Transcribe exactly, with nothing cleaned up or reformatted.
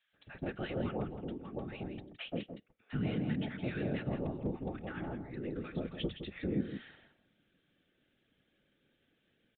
effectively one point eight eight million Metro viewers, the other one point nine, really close push to two.